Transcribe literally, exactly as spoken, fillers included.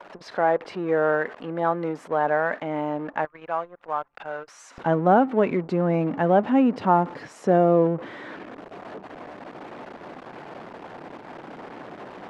subscribe to your email newsletter, and I read all your blog posts. I love what you're doing. I love how you talk so